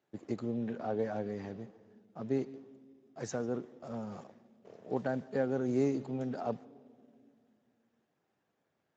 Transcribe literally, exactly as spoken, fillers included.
एक मिनट आगे आ गए हैं अभी अभी ऐसा अगर आ, वो टाइम पे अगर ये इक्विपमेंट आप